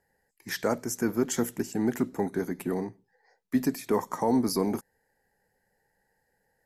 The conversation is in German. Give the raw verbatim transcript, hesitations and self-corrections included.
Die Stadt ist der wirtschaftliche Mittelpunkt der Region, bietet jedoch kaum besondere